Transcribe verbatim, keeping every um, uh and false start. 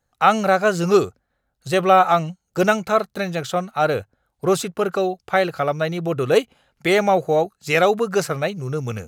आं रागा जोङो जेब्ला आं गोनांथार ट्रेन्जेकसन आरो रसिदफोरखौ फाइल खालामनायनि बदलै बे मावख'आव जेरावबो गोसारनाय नुनो मोनो!